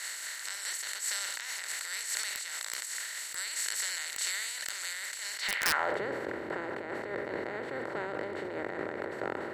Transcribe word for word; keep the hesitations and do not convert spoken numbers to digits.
On this episode, I have Grace McJones. Grace is a Nigerian-American technologist, podcaster, and Azure Cloud engineer at Microsoft.